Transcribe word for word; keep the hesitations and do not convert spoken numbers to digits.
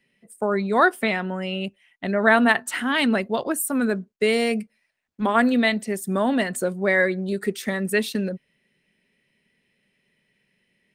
for your family? And around that time, like what was some of the big monumentous moments of where you could transition the